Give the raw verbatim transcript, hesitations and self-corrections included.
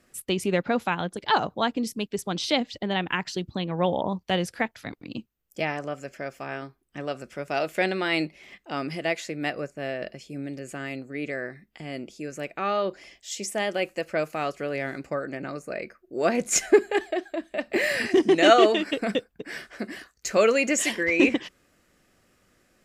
they see their profile, it's like, oh, well, I can just make this one shift and then I'm actually playing a role that is correct for me. Yeah, I love the profile. I love the profile. A friend of mine um, had actually met with a, a human design reader, and he was like, oh, she said like the profiles really aren't important. And I was like, what? No, totally disagree.